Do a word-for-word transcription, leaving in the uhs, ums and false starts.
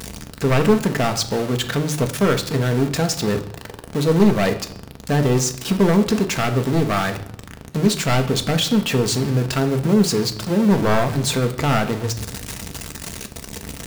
The writer of the Gospel, which comes the first in our New Testament, was a Levite. That is, he belonged to the tribe of Levi. And this tribe was specially chosen in the time of Moses to learn the law and serve God in his